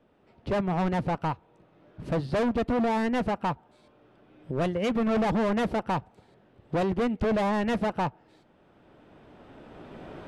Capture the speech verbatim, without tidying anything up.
جمع نفقة، فالزوجة لها نفقة، والابن له نفقة، والبنت لها نفقة،